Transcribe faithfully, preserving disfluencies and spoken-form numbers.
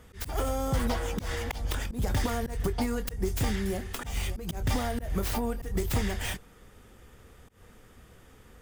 Oh yeah, me a want like we do to the thing, yeah. Me a want like my food to the thing.